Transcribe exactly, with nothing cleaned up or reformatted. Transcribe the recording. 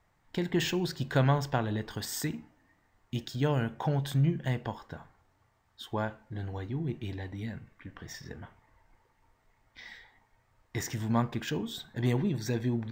quelque chose qui commence par la lettre C et qui a un contenu important, soit le noyau et, et l'A D N plus précisément. Est-ce qu'il vous manque quelque chose? Eh bien oui, vous avez oublié